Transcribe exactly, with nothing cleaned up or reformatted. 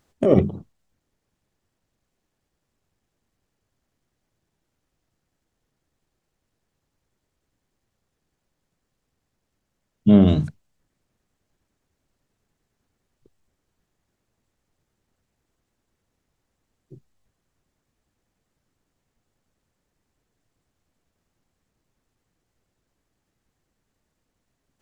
Evet. Hmm.